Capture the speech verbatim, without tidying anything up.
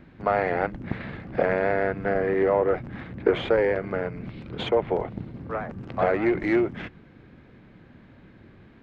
man, and uh, you ought to just say him and so forth. Right. Uh, you you.